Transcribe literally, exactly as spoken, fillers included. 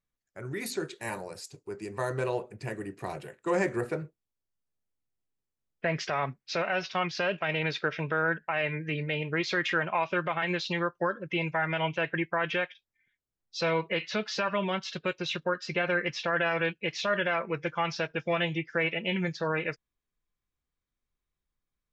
and research analyst with the Environmental Integrity Project. Go ahead, Griffin. Thanks, Tom. So as Tom said, my name is Griffin Bird. I am the main researcher and author behind this new report at the Environmental Integrity Project. So it took several months to put this report together. It started out, it started out with the concept of wanting to create an inventory of